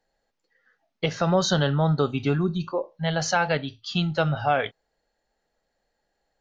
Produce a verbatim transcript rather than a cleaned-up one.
È famoso nel mondo videoludico nella saga di Kingdom Hearts.